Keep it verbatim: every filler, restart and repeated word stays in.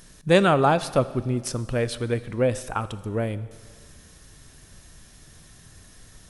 Then our livestock would need some place where they could rest out of the rain.